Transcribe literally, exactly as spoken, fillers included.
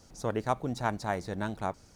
สวัสดีครับคุณชาญชัยเชิญนั่งครับ